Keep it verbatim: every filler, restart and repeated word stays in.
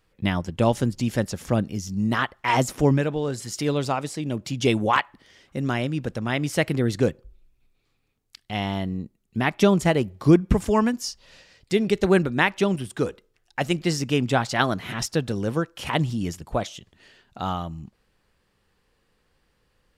Now, the Dolphins' defensive front is not as formidable as the Steelers, obviously. No T J Watt in Miami, but the Miami secondary is good. And Mac Jones had a good performance. Didn't get the win, but Mac Jones was good. I think this is a game Josh Allen has to deliver. Can he is the question. Um,